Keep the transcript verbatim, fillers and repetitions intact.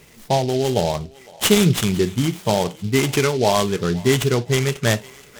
Follow along. Changing the default digital wallet or digital payment method